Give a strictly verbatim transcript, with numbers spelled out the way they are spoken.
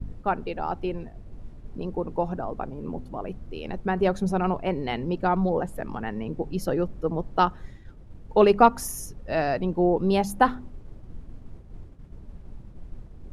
kandidaatin niin kuin kohdalta niin mut valittiin. Et mä en tiedä, onko mä sanonut ennen, mikä on mulle semmoinen niin kuin iso juttu, mutta oli kaksi äh, niin kuin miestä,